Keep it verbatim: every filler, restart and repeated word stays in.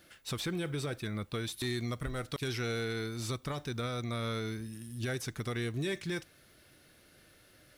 Совсем не обязательно. То есть, и, например, те же затраты, да, на яйца, которые вне клетки,